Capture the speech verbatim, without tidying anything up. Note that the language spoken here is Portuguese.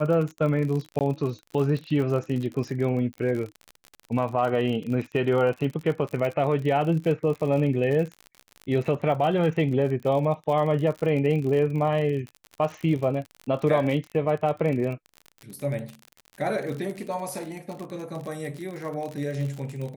das, também dos pontos positivos, assim, de conseguir um emprego, uma vaga aí no exterior, assim, porque pô, você vai estar rodeado de pessoas falando inglês e o seu trabalho vai ser inglês, então é uma forma de aprender inglês mais passiva, né? Naturalmente é. Você vai estar aprendendo. Justamente. Cara, eu tenho que dar uma saidinha que estão tocando a campainha aqui, eu já volto e a gente continua.